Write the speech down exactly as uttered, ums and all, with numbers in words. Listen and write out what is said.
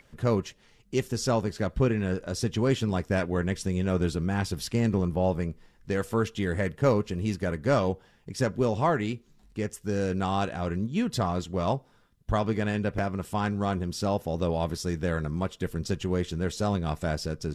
coach if the Celtics got put in a, a situation like that where next thing you know there's a massive scandal involving their first-year head coach and he's got to go, except Will Hardy gets the nod out in Utah as well. Probably going to end up having a fine run himself, although obviously they're in a much different situation. They're selling off assets, as